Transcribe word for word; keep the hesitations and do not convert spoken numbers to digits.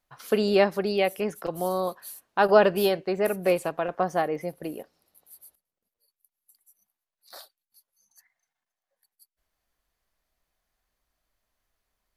fría, fría, que es como aguardiente y cerveza para pasar ese frío.